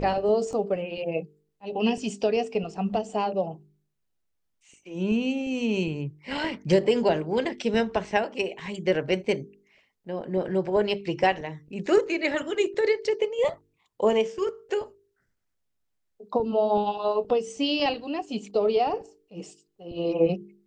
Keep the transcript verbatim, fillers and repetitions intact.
platicado sobre algunas historias que nos han pasado. Sí, ¡ay! Yo tengo algunas que me han pasado que, ay, de repente no, no, no puedo ni explicarlas. ¿Y tú tienes alguna historia entretenida? ¿O de susto? Como, pues sí, algunas historias, este,